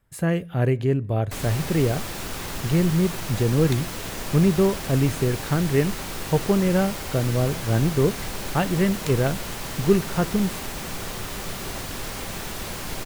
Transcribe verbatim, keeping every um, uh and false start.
ᱜᱮᱞᱟᱨᱮᱥᱟᱭ ᱟᱨᱮᱜᱮᱞ ᱵᱟᱨ ᱥᱟᱹᱦᱤᱛ ᱨᱮᱭᱟᱜ ᱜᱮᱞᱢᱤᱫ ᱡᱟᱱᱩᱣᱟᱨᱤ ᱩᱱᱤ ᱫᱚ ᱟᱞᱤ ᱥᱮᱨ ᱠᱷᱟᱱ ᱨᱮᱱ ᱦᱚᱯᱚᱱ ᱮᱨᱟ ᱠᱟᱱᱣᱟᱞ ᱨᱟᱱᱤ ᱫᱚ ᱟᱡ ᱨᱮᱱ ᱮᱨᱟ ᱜᱩᱞ ᱠᱷᱟᱛᱩᱱ